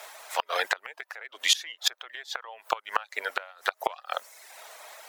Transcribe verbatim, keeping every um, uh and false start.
Fondamentalmente credo di sì, se togliessero un po' di macchine da, da qua